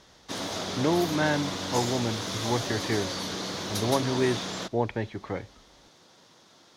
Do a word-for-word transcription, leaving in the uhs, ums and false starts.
No man or woman is worth your tears, and the one who is won't make you cry.